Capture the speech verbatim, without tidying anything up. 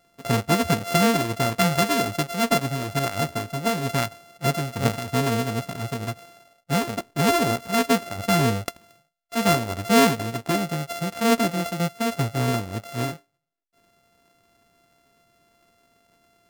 可不是很深入一下，但是还是有些机会就是我现在把它跑去问一下，哎，这个打算我怎么想的什么的。然后如果他是打算知道我的经验的一个规则，其实他们对这件事情非常非常的无知。